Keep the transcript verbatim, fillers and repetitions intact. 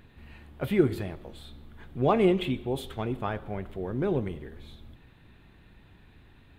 A few examples. One inch equals twenty-five point four millimeters.